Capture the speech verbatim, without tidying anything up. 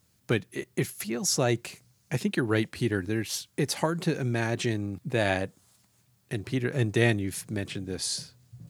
But it, it feels like, I think you're right, Peter. There's, it's hard to imagine that, and Peter and Dan, you've mentioned this